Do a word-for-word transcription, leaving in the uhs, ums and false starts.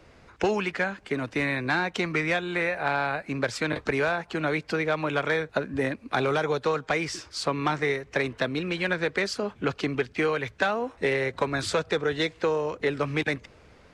públicas que no tienen nada que envidiarle a inversiones privadas que uno ha visto, digamos, en la red de, a lo largo de todo el país. Son más de treinta mil millones de pesos los que invirtió el Estado. Eh, comenzó este proyecto el dos mil veinte.